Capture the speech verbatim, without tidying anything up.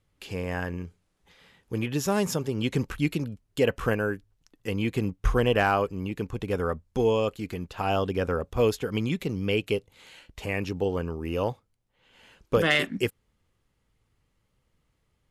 can, when you design something, you can you can get a printer and you can print it out and you can put together a book, you can tile together a poster. I mean, you can make it tangible and real. But right. if